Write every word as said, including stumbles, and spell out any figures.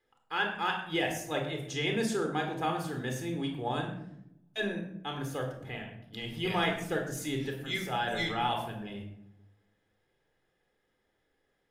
I'm, I, yes, like if Jameis or Michael Thomas are missing week one, then I'm going to start to panic. You know, you yeah. might start to see a different you, side you, of Ralph and me.